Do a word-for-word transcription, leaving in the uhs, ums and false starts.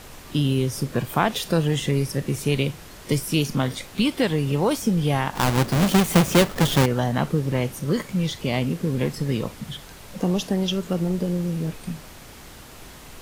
И Супер Фадж тоже еще есть в этой серии. То есть есть мальчик Питер и его семья, а вот у них есть соседка Шейла, она появляется в их книжке, а они появляются в ее книжке. Потому что они живут в одном доме в Нью-Йорке.